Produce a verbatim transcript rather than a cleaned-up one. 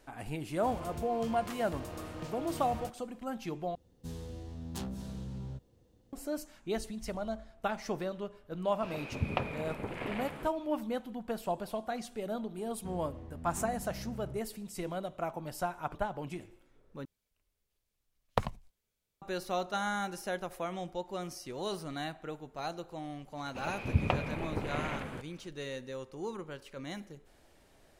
a região. Bom, Adriano, vamos falar um pouco sobre plantio. Bom, e esse fim de semana tá chovendo novamente. É, como é que tá o movimento do pessoal? O pessoal tá esperando mesmo passar essa chuva desse fim de semana para começar a plantar? Bom dia. Bom dia. O pessoal tá, de certa forma, um pouco ansioso, né? Preocupado com, com a data, que já temos já vinte de outubro praticamente.